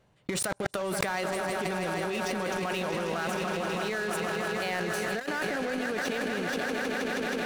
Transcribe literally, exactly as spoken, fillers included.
You're stuck with those guys that have given them way too much money over the last twenty years, and they're not going to win you a championship.